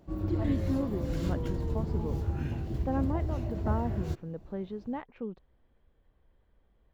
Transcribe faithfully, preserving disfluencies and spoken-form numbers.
I know this as much as possible, that I might not debar him from the pleasures natural to